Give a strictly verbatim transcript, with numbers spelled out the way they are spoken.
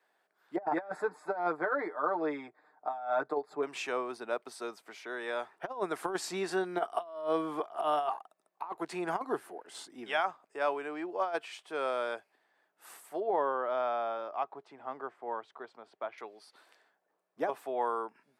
Yeah, yeah, since uh, very early uh, Adult Swim shows and episodes for sure, yeah. Hell, in the first season of uh, Aqua Teen Hunger Force, even. Yeah, yeah, we we watched uh, four uh, Aqua Teen Hunger Force Christmas specials yeah. before